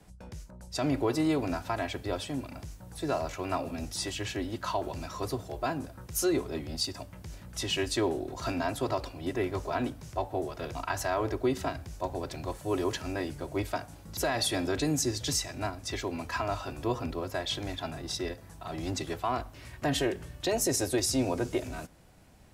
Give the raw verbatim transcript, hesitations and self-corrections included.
小米国际业务呢发展是比较迅猛的。最早的时候呢，我们其实是依靠我们合作伙伴的自有的云系统，其实就很难做到统一的一个管理，包括我的 S L A 的规范，包括我整个服务流程的一个规范。在选择 Genesys 之前呢，其实我们看了很多很多在市面上的一些啊、呃、语音解决方案，但是 Genesys 最吸引我的点呢，